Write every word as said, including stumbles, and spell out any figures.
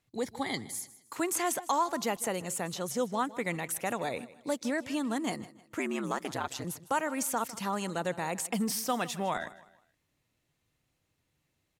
with Quince. Quince has all the jet-setting essentials you'll want for your next getaway, like European linen, premium luggage options, buttery soft Italian leather bags, and so much more.